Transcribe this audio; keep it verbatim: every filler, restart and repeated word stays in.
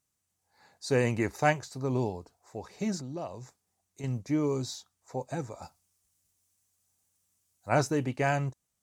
saying, "Give thanks to the Lord, for his love endures forever." And as they began